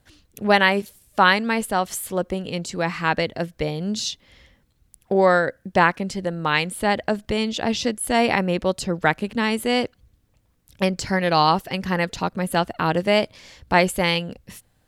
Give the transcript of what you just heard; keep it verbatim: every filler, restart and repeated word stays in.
when I find myself slipping into a habit of binge, or back into the mindset of binge, I should say, I'm able to recognize it and turn it off and kind of talk myself out of it by saying,